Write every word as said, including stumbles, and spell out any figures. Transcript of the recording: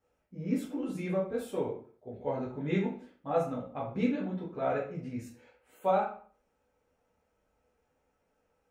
e exclusiva pessoa. Concorda comigo? Mas não, a Bíblia é muito clara e diz, fa